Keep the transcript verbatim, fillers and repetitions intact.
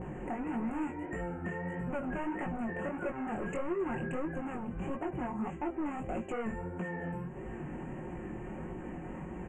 Cẩn thận ha, đừng quên cập nhật thông tin nội trú ngoại trú của mình khi bắt đầu học offline tại trường.